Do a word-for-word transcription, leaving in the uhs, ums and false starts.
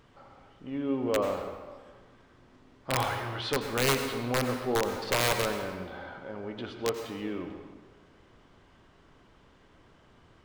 You, uh, oh, you were so great and wonderful and sovereign, and, and we just look to you.